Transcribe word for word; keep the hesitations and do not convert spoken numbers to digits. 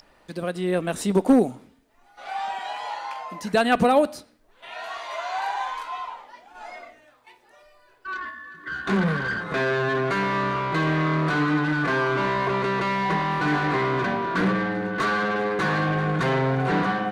Je devrais dire merci beaucoup. Une petite dernière pour la route.